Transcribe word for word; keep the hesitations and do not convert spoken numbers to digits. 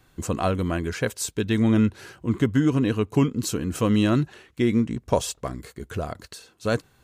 von allgemeinen Geschäftsbedingungen und Gebühren ihre Kunden zu informieren, gegen die Postbank geklagt. Seit